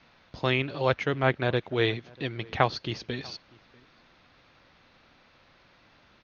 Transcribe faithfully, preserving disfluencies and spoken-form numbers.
Plane electromagnetic wave in Minkowski space.